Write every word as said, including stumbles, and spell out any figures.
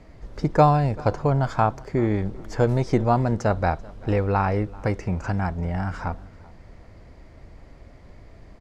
พี่ก้อยขอโทษนะครับคือเชิญไม่คิดว่ามันจะแบบเลวร้ายไปถึงขนาดนี้ครับ